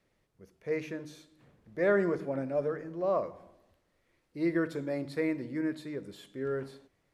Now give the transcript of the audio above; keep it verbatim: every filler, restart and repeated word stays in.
with patience, bearing with one another in love, eager to maintain the unity of the Spirit